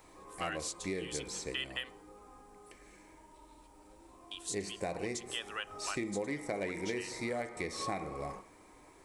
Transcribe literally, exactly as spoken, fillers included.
los pies del Señor. Esta red simboliza la Iglesia que salva,